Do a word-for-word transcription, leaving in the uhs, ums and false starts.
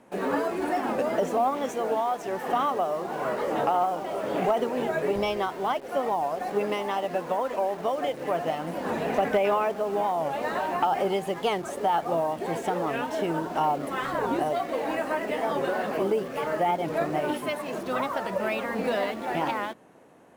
As long as the laws are followed, uh, whether we, we may not like the laws, we may not have voted or voted for them, but they are the law. Uh, it is against that law for someone to um, uh, leak that information. He says he's doing it for the greater good. Yeah.